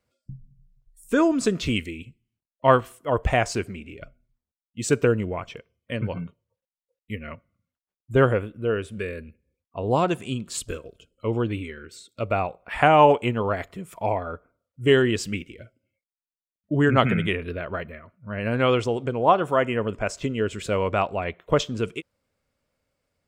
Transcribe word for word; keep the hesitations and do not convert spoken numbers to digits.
Films and T V are are passive media. You sit there and you watch it. And mm-hmm. look, you know, there have there has been a lot of ink spilled over the years about how interactive are various media. We're not mm-hmm. going to get into that right now, right? I know there's been a lot of writing over the past ten years or so about like questions of